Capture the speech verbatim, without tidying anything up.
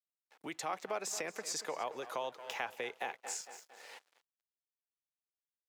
We talked about a San Francisco outlet called Cafe X.